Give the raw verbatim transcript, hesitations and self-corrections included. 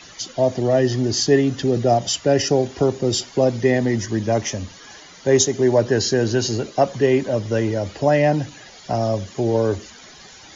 authorizing the city to adopt special purpose flood damage reduction. Basically what this is, this is an update of the uh, plan uh, for